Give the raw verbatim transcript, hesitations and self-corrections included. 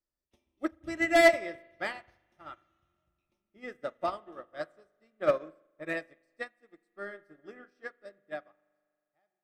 With me today is Matt Thompson. He is the founder of S S D Knows and has extensive experience in leadership and DevOps.